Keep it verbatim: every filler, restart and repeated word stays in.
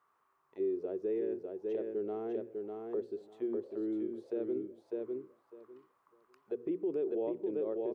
is Isaiah, is Isaiah chapter nine, chapter nine, verses two verses through two seven, seven. The people that the walked people in that darkness